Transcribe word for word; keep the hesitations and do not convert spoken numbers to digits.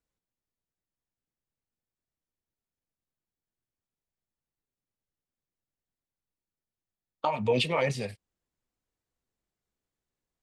Ah, bom demais, velho.